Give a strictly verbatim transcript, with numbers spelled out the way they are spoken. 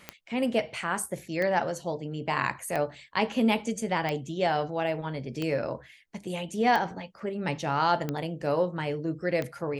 kind of get past the fear that was holding me back. So I connected to that idea of what I wanted to do. But the idea of like quitting my job and letting go of my lucrative career